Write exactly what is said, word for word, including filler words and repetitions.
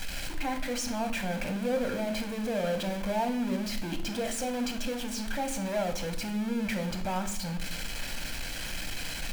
He packed her small trunk and wheeled it round to the village on gliding winged feet to get someone to take his depressing relative to the noon train to Boston.